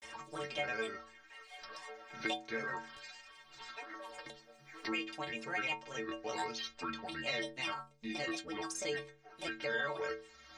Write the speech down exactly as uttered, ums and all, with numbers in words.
Victor. Victor. three twenty-three at Blue Willis. three twenty. And now, as we'll see, Victor.